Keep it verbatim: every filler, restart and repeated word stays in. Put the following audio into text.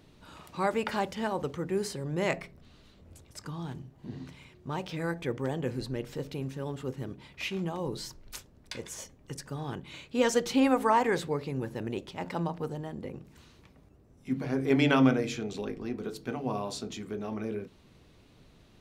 Harvey Keitel, the producer, Mick, it's gone. Mm. My character, Brenda, who's made fifteen films with him, she knows it's, it's gone. He has a team of writers working with him, and he can't come up with an ending. You've had Emmy nominations lately, but it's been a while since you've been nominated.